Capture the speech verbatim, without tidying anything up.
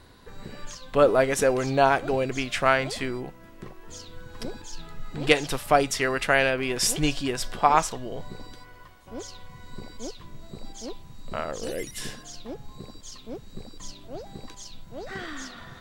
But like I said, we're not going to be trying to get into fights here. We're trying to be as sneaky as possible. Alright.